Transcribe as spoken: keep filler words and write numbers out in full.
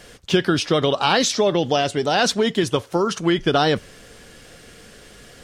Kickers struggled. I struggled last week. Last week is the first week that I have